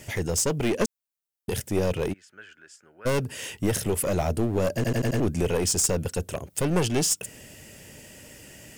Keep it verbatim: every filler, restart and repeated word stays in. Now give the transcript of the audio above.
واحدة صبري اختيار رئيس مجلس نواب يخلف العدو الألود للرئيس السابق ترامب. فالمجلس